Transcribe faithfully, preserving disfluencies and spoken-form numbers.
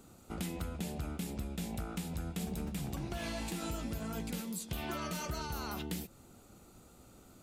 American Americans, rah, rah, rah.